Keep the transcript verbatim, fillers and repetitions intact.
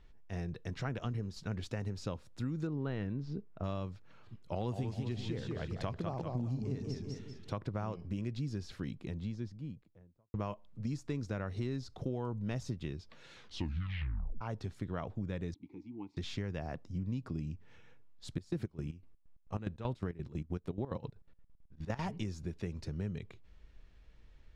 and and trying to un him, understand himself through the lens of all the things he just shared. Right? He talked about who he is. He talked about being a Jesus freak and Jesus geek, and talked about these things that are his core messages. So he tried to figure out who that is because he wants to share that uniquely, specifically, unadulteratedly with the world. That is the thing to mimic.